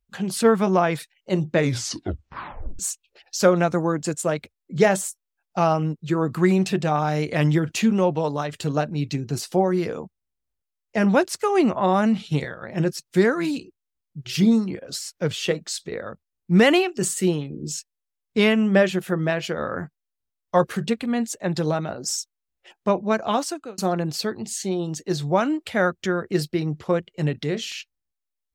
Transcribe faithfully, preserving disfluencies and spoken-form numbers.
conserve a life in base. So in other words, it's like, yes, um, you're agreeing to die and you're too noble a life to let me do this for you. And what's going on here, and it's very genius of Shakespeare, many of the scenes in Measure for Measure are predicaments and dilemmas. But what also goes on in certain scenes is one character is being put in a dish